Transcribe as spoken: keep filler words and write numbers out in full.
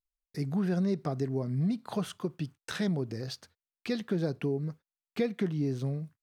est gouverné par des lois microscopiques très modestes, quelques atomes, quelques liaisons,